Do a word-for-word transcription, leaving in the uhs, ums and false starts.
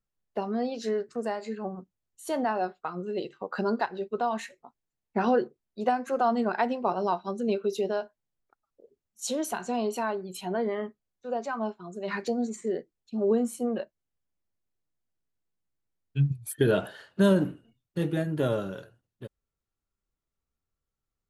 咱们一直住在这种现代的房子里头，可能感觉不到什么，然后一旦住到那种爱丁堡的老房子里，会觉得，其实想象一下，以前的人住在这样的房子里，还真的是挺温馨的。嗯，是的。那那边的